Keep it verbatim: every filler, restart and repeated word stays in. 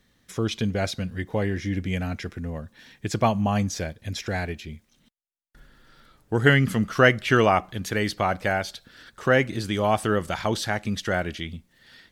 first investment requires you to be an entrepreneur. It's about mindset and strategy. We're hearing from Craig Curelop in today's podcast. Craig is the author of The House Hacking Strategy.